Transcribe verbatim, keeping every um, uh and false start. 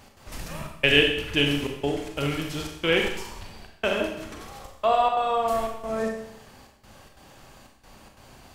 And it didn't roll, and we just clicked. Oh.